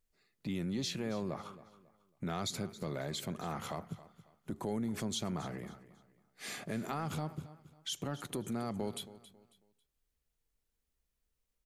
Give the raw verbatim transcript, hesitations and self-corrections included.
die in Jezreel lag, naast het paleis van Agab, de koning van Samaria. En Agab sprak tot Nabot: